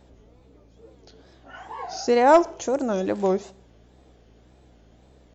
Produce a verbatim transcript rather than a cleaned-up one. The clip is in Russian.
сериал черная любовь